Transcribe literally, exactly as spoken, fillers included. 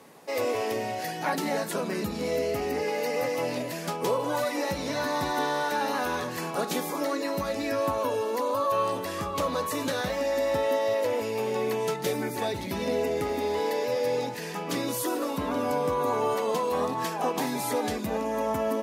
I need to me. Oh yeah yeah. What you for when you want you? Mama Tina, eh? Dem for you. Me so no more. I'll be so more.